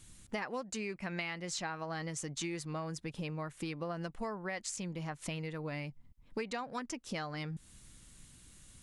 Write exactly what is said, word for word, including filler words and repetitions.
That will do, commanded Chauvelin as the Jew's moans became more feeble and the poor wretch seemed to have fainted away. We don't want to kill him.